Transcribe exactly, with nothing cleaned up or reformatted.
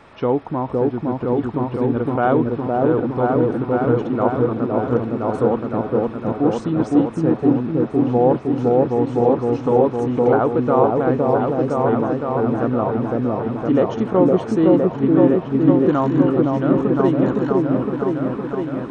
Joke gemacht, Joke gemacht, Joke gemacht in einer Frau und dann hörst du nachher und dann hörst du nachher. Der Busch seinerseits hat im Wort, im Wort, im Wort versteht, sie glauben da, glauben extrem in diesem Land. Die letzte Frage war, wie wir miteinander näher bringen.